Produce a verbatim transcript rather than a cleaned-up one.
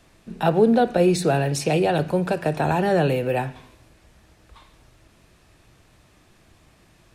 Abunda al País Valencià i a la conca catalana de l'Ebre.